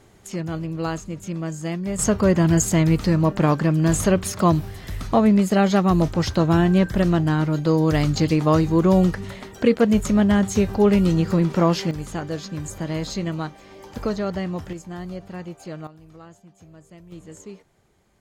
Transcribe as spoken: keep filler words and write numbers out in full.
Nacionalnim vlasnicima zemlje sa koje danas emitujemo program na srpskom. Ovim izražavamo poštovanje prema narodu Rendžeri Vojvurung, pripadnicima nacije Kulin i njihovim prošlim i sadašnjim starešinama. Također odajemo priznanje tradicionalnim vlasnicima zemlje iza svih